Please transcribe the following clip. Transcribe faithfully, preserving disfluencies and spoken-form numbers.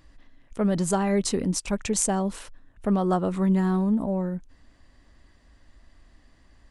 from a desire to instruct herself, from a love of renown, or